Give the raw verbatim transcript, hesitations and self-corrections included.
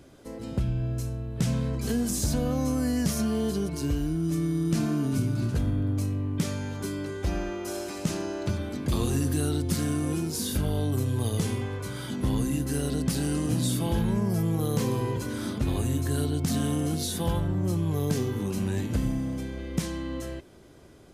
It's so easy to do. All you gotta do is fall in love. All you gotta do is fall in love. All you gotta do is fall in love with me.